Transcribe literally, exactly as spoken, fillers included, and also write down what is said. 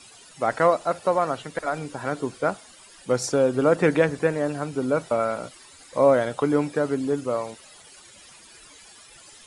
بعد كده وقفت طبعا عشان كان عندي امتحانات وبتاع. بس دلوقتي رجعت تاني يعني الحمد لله. ف اه يعني كل يوم كده بالليل بقى.